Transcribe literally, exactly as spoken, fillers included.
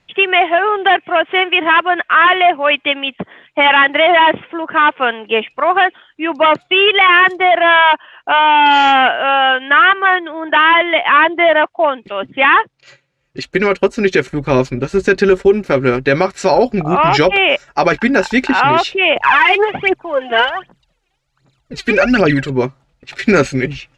Stimme hundert Prozent, wir haben alle heute mit Herrn Andreas Flughafen gesprochen, über viele andere äh, äh, Namen und alle andere Kontos, ja? Ich bin aber trotzdem nicht der Flughafen, das ist der Telefonvermittler. Der macht zwar auch einen guten okay. Job, aber ich bin das wirklich nicht. Okay, eine Sekunde. Ich bin ein anderer YouTuber. Ich bin das nicht.